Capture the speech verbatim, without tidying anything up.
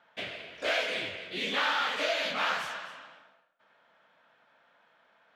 Ready y nadie más.